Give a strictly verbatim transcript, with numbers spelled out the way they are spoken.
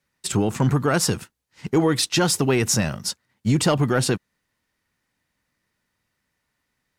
Tool from Progressive. It works just the way it sounds. You tell Progressive